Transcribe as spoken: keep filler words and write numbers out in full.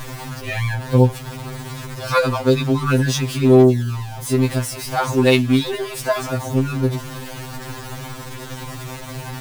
טוב. אחד הרבה דיבורים על זה שכאילו סימיקס יפתח, אולי בילי יפתח, אנחנו יכולים לדבר.